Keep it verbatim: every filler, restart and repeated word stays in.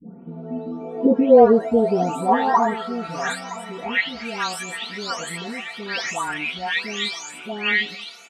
If you are receiving dry anesthesia, the anesthesiologist will administer it by injection, sound,